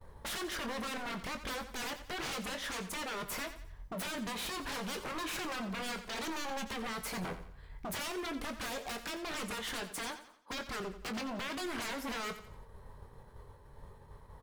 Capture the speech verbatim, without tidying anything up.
সুবিধার মধ্যে প্রায় তিয়াত্তর হাজার শয্যা রয়েছে, যার বেশিরভাগই উনিশশো নব্বই এর পরে নির্মিত হয়েছিল, যার মধ্যে প্রায় একান্ন হাজার শয্যা হোটেল এবং বোর্ডিং হাউস রয়েছে।